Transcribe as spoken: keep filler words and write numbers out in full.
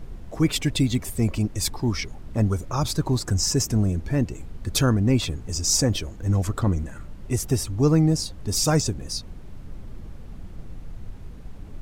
Quick strategic thinking is crucial, and with obstacles consistently impending, determination is essential in overcoming them. It's this willingness, decisiveness,